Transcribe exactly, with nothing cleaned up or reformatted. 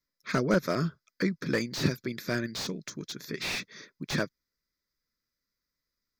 However, opalanes have been found in saltwater fish, which have